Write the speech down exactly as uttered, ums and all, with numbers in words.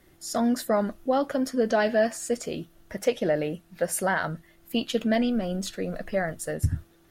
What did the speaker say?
Songs from "Welcome to the Diverse City", particularly "The Slam", featured many mainstream appearances.